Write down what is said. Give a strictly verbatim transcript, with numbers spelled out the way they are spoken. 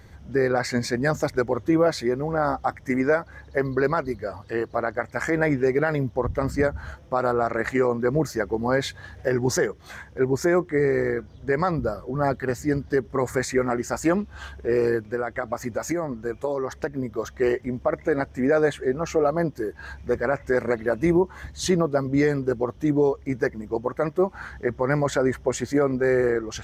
de las enseñanzas deportivas y en una actividad emblemática eh, para Cartagena y de gran importancia para la región de Murcia, como es el buceo. El buceo que demanda una creciente profesionalización eh, de la capacitación de todos los técnicos que imparten actividades eh, no solamente de carácter recreativo, sino también deportivo y técnico. Por tanto, eh, ponemos a disposición de los